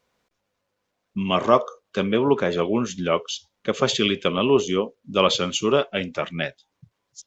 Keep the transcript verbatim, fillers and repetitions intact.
Marroc també bloqueja alguns llocs que faciliten l'elusió de la censura a Internet.